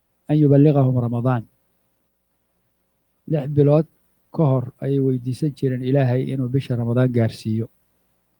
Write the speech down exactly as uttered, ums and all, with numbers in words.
an yuballiqahum ramadaan lix bilood ka hor ayay weydiisan jireen ilaahay inuu bisha ramadaan gaarsiiyo